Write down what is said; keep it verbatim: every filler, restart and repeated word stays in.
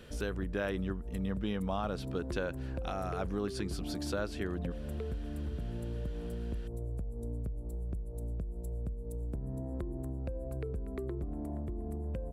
every day, and you're and you're being modest, but uh, uh, I've really seen some success here with your.